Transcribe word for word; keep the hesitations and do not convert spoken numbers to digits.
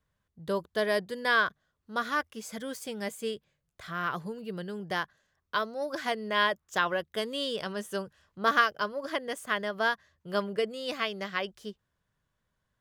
Doctor ꯑꯗꯨꯅ ꯃꯍꯥꯛꯀꯤ ꯁꯔꯨꯁꯤꯡ ꯑꯁꯤ ꯊꯥ ꯑꯍꯨꯝꯒꯤ ꯃꯅꯨꯡꯗ ꯑꯃꯨꯛ ꯍꯟꯅ ꯆꯥꯎꯔꯛꯀꯅꯤ ꯑꯃꯁꯨꯡ ꯃꯍꯥꯛ ꯑꯃꯨꯛ ꯍꯟꯅ ꯁꯥꯟꯅꯕ ꯉꯝꯒꯅꯤ ꯍꯥꯏꯅ ꯍꯥꯏꯈꯤ꯫